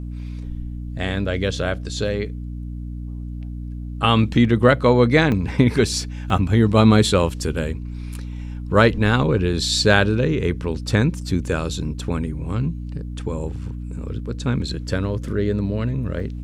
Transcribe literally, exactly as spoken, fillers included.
And I guess I have to say, I'm Peter Greco again, because I'm here by myself today. Right now, it is Saturday, April tenth, two thousand twenty-one, at twelve, what time is it, ten oh three in the morning, right?